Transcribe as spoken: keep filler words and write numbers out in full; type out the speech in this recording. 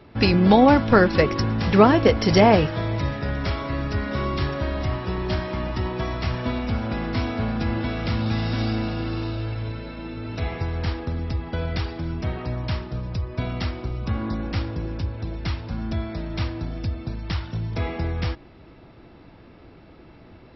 Be more perfect. Drive it today.